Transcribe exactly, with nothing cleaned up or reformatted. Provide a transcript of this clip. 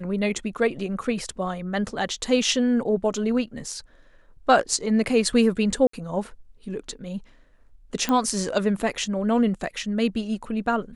we know to be greatly increased by mental agitation or bodily weakness. But in the case we have been talking of, he looked at me, the chances of infection or non-infection may be equally balanced.